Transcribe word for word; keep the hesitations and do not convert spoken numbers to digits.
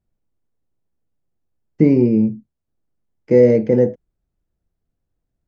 Sí, que, que le